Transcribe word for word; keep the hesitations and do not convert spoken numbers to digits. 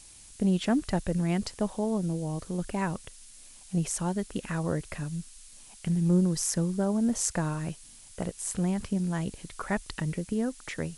Then he jumped up and ran to the hole in the wall to look out, and he saw that the hour had come, and the moon was so low in the sky that its slanting light had crept under the oak tree.